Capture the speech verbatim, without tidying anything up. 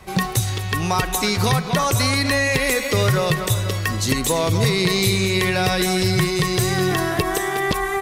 माटी घट दिने तोर जीव मिलाई।